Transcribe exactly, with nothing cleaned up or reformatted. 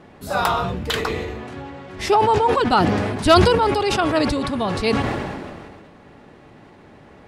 সোম মঙ্গলবার যন্তর মন্তরে সংগ্রামী যৌথ মঞ্চের